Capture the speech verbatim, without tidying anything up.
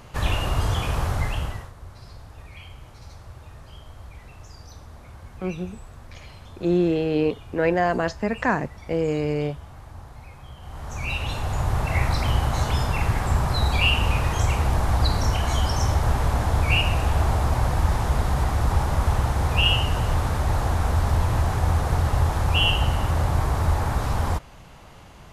Ujú. ¿Y no hay nada más cerca? Eh,